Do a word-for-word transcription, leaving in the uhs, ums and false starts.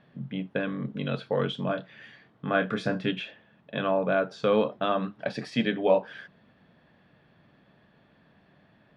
beat them, you know, as far as my my percentage and all that. So um, I succeeded well.